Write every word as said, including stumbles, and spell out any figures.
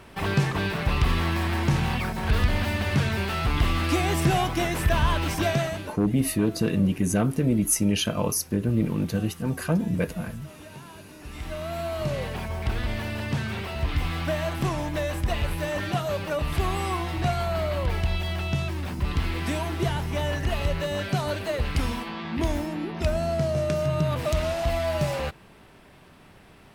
Kobi führte in die gesamte medizinische Ausbildung den Unterricht am Krankenbett ein.